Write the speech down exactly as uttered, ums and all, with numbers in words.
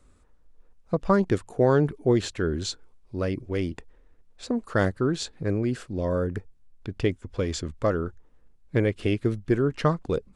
a pint of corned oysters, light-weight, some crackers and leaf lard to take the place of butter, and a cake of bitter chocolate.